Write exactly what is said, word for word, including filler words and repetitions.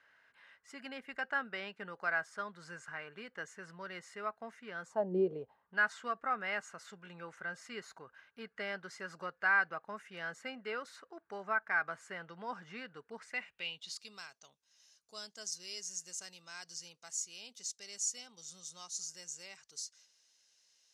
Significa também que no coração dos israelitas se esmoreceu a confiança nele, na sua promessa, sublinhou Francisco, e tendo-se esgotado a confiança em Deus, o povo acaba sendo mordido por serpentes que matam. Quantas vezes, desanimados e impacientes, perecemos nos nossos desertos,